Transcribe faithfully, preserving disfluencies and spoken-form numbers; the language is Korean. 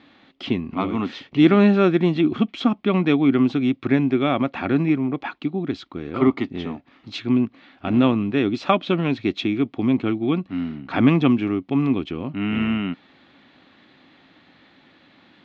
킨, 아그노치킨 이런 회사들이 이제 흡수 합병되고 이러면서 이 브랜드가 아마 다른 이름으로 바뀌고 그랬을 거예요. 그렇겠죠. 예. 지금은 안 나오는데 여기 사업설명서 개최 이거 보면 결국은 음. 가맹점주를 뽑는 거죠. 음. 예.